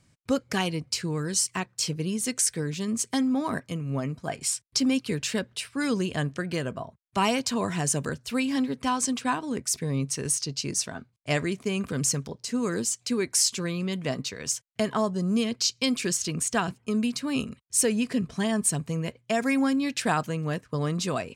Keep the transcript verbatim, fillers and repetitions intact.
Book guided tours, activities, excursions, and more in one place to make your trip truly unforgettable. Viator has over three hundred thousand travel experiences to choose from. Everything from simple tours to extreme adventures and all the niche, interesting stuff in between. So you can plan something that everyone you're traveling with will enjoy.